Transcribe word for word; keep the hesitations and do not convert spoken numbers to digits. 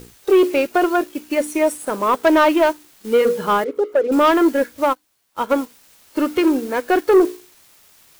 free paper work इत्यस्य समापनाय निर्धारितपरिमाणं दृष्ट्वा अहं त्रुटिं न कर्तुम्